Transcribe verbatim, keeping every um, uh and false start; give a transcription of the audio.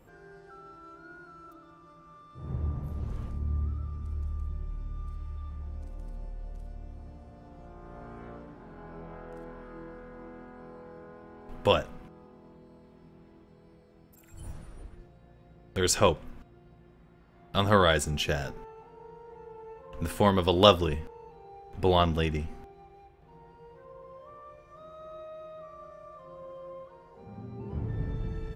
But there's hope on the horizon, chat, in the form of a lovely blonde lady.